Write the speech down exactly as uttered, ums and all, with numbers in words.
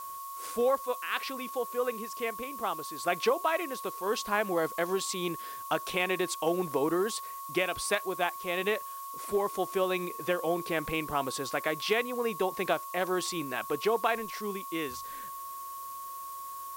for, for actually fulfilling his campaign promises. Like, Joe Biden is the first time where I've ever seen a candidate's own voters get upset with that candidate for fulfilling their own campaign promises. Like, I genuinely don't think I've ever seen that. But Joe Biden truly is